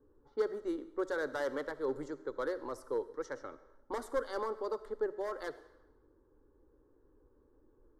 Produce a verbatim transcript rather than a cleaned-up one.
শিয়া ভীতি প্রচারের দায়ে মেটাকে অভিযুক্ত করে মস্কো প্রশাসন। মস্কোর এমন পদক্ষেপের পর এক